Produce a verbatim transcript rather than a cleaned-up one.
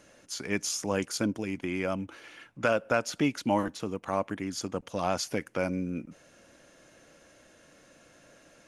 It's, it's like simply the um, that that speaks more to the properties of the plastic than